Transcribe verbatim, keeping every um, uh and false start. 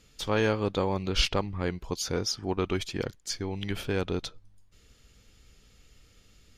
Zwei Jahre dauernde Stammheim-Prozess wurde durch die Aktion gefährdet.